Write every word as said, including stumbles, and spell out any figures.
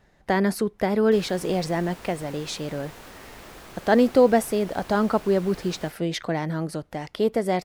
Tánaszuttáról és az érzelmek kezeléséről. A tanítóbeszéd a Tankapuja Buddhista Főiskolán hangzott el kétezer